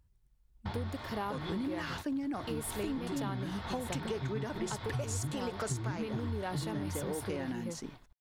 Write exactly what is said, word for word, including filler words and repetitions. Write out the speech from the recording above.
ਦੁੱਧ ਖਰਾਬ ਹੋ ਗਿਆ ਇਸ ਲਈ ਮੈਂ ਚਾਹ ਨਹੀਂ ਪੀ ਸਕਦਾ। ਮੈਨੂੰ ਨਿਰਾਸ਼ਾ ਮਹਿਸੂਸ ਹੋ ਰਹੀ ਹੈ।